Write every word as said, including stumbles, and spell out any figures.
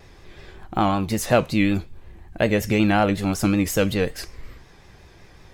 um, just helped you, I guess, gain knowledge on some of these subjects.